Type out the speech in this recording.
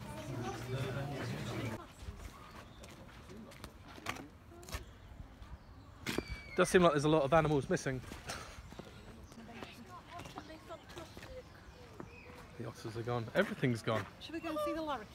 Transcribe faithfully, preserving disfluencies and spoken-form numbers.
It does seem like there's a lot of animals missing. The otters are gone. Everything's gone. Should we go and see the lorry?